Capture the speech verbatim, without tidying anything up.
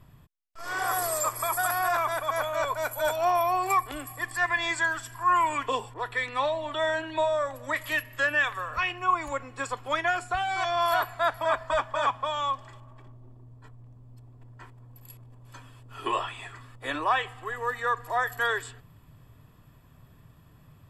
It's Ebenezer Scrooge, oh. looking older and more wicked than ever. I knew he wouldn't disappoint us. Who are you? In life, we were your partners.